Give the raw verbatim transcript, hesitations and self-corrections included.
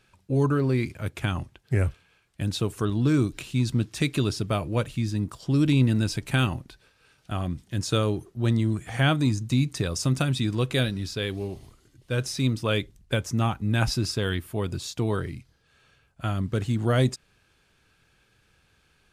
orderly account. Yeah. And so for Luke, he's meticulous about what he's including in this account. Um, and so when you have these details, sometimes you look at it and you say, well, that seems like that's not necessary for the story. Um, but he writes,